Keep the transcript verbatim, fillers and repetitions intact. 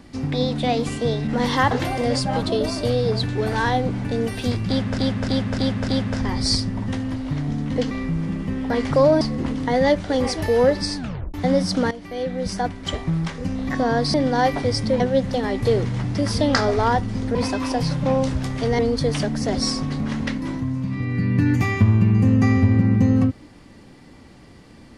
B J C. My happiness B J C is when I'm in P E, E, E, E, E class. My goal is I like playing sports, and it's my favorite subject. Because in life is to everything I do. To sing a lot, be successful, and bring to success.